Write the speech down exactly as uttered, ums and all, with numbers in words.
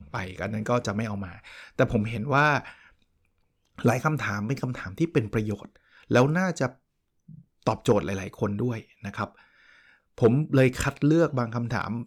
ไปกันนั้นก็จะไม่เอามาแต่ผมเห็นว่าหลายคำถามเป็นคำถามที่เป็นประโยชน์แล้วน่าจะตอบโจทย์หลายๆคนด้วยนะครับผมเลยคัดเลือกบางคำถาม